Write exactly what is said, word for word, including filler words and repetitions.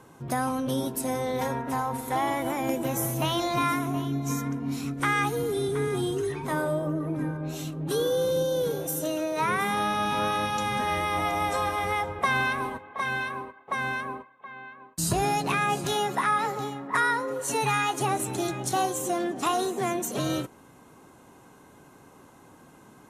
Don't need to look no further, this ain't last. I know this is life. Should I give up? Oh, should I just keep chasing pavements?